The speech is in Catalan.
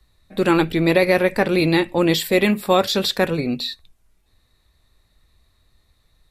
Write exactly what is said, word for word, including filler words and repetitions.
durant la primera guerra carlina, on es feren forts els carlins.